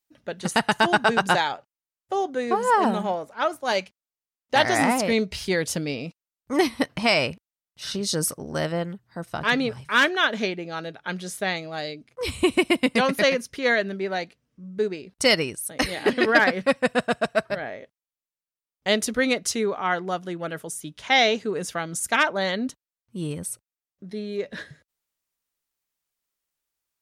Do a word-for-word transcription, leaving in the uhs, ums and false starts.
but just full boobs out. Full boobs oh. in the holes. I was like, that All doesn't right. scream pure to me. Hey, she's just living her fucking life. I mean, life. I'm not hating on it. I'm just saying, like, don't say it's pure and then be like, booby. Titties. Like, yeah, right. Right. And to bring it to our lovely, wonderful C K, who is from Scotland. Yes. The...